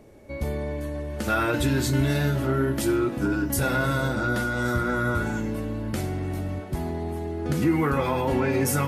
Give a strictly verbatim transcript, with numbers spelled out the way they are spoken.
I just never took the time. You were always on